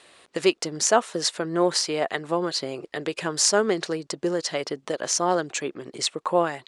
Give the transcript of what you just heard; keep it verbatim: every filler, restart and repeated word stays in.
The victim suffers from nausea and vomiting and becomes so mentally debilitated that asylum treatment is required.